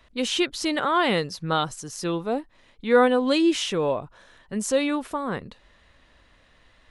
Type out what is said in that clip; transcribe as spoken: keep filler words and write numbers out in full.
Your ship's in irons, Master Silver. You're on a lee shore, and so you'll find.